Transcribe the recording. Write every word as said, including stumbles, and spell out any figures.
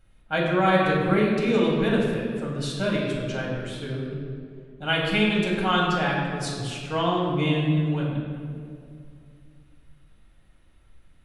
I derived a great deal of benefit from the studies which I pursued, and I came into contact with some strong men and women.